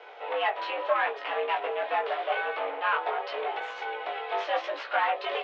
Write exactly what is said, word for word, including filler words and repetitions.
We have two forums coming up in November that you do not want to miss. So subscribe to the